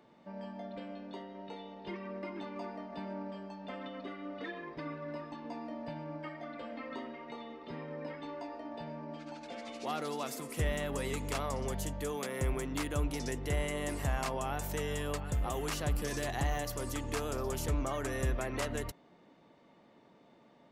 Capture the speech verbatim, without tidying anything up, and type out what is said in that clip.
Why do I still care where you're going, what you're doing, when you don't give a damn how I feel? I wish I could've asked what you do, what's your motive, I never